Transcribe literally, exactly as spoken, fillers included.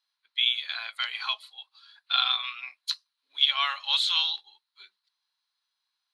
would be uh, very helpful. Um, we are also